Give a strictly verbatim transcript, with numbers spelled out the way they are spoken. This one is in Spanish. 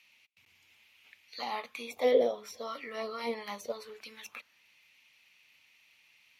La artista la usó luego en las dos últimas presentaciones.